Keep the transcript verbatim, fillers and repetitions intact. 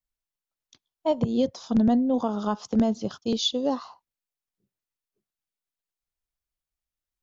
Ad iyi-ṭfen ma nnuɣeɣ ɣef tmaziɣt yecbeḥ.